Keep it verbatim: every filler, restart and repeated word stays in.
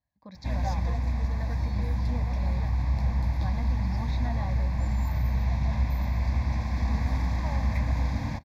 കുറച്ച് വളരെ ഇമോഷണൽ ആയതുകൊണ്ട്